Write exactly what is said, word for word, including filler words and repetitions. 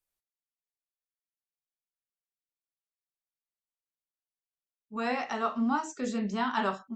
Ouais, alors moi, ce que j'aime bien, alors